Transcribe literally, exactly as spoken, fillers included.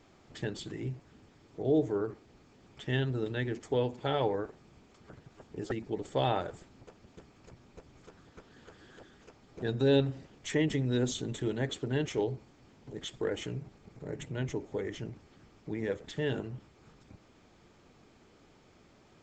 intensity over ten to the negative twelve power is equal to five. And then changing this into an exponential expression, or exponential equation, we have ten